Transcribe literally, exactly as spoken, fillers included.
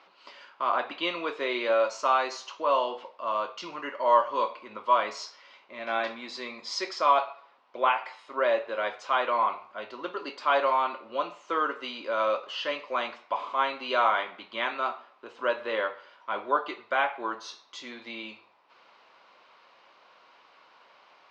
Uh, I begin with a uh, size twelve uh, two hundred R hook in the vise, and I'm using six aught black thread that I've tied on. I deliberately tied on one third of the uh, shank length behind the eye, began the, the thread there. I work it backwards to the